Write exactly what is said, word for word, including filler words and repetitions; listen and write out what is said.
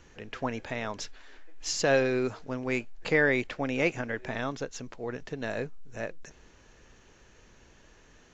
twenty pounds. So when we carry twenty-eight hundred pounds, that's important to know that